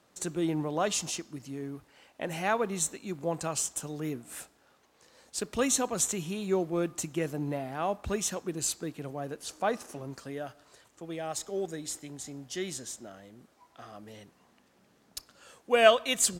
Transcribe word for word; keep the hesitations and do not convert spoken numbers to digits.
to be in relationship with you and how it is that you want us to live. So please help us to hear your word together now. Please help me to speak in a way that's faithful and clear, for we ask all these things in Jesus' name. Amen. Well, it's